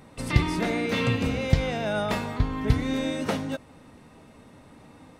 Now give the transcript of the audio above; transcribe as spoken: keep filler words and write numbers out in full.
six a m through the